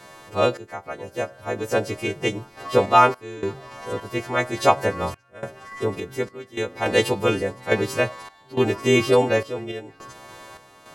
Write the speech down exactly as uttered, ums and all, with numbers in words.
เพอคือกลับหลังจากให้บริษัทเช็คติ้งชมบ้านคือประเทศไม่คือชอบแต่หรอกจงเก็บเทียบด้วยเจียผ่านได้ชมเบอร์เลยให้ดูใช่ไหมทูนิตี้ชมได้ชมเมียน